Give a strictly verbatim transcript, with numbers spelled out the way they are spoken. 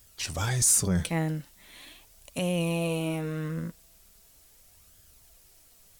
שבע עשרה. כן.